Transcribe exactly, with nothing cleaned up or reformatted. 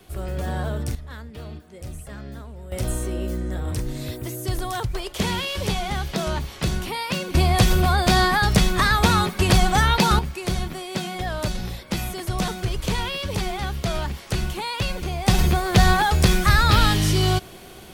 For love, I know this, I know it's enough. This is what we came here for. We came here for love. I won't give, I won't give it up. This is what we came here for. We came here for love. I want you.